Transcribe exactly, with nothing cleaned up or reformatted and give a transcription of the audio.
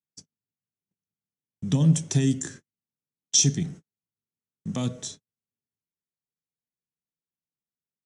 don't take shipping, but